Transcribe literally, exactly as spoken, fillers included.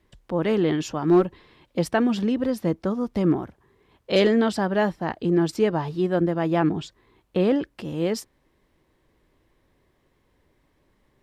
Por Él, en su amor, estamos libres de todo temor. Él nos abraza y nos lleva allí donde vayamos. Él que es